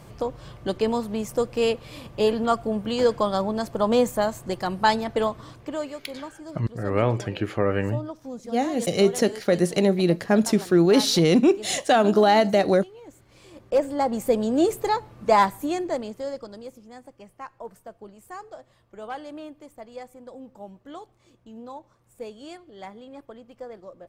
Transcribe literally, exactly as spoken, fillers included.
lo que hemos visto que él no ha cumplido con algunas promesas de campaña, pero creo yo que no ha sido. Very well, thank you for having me. Yes, it took for this interview to come to fruition, so I'm glad that we're. Es la viceministra de Hacienda del Ministerio de Economía y Finanzas que está obstaculizando, probablemente estaría haciendo un complot y no seguir las líneas políticas del gobierno.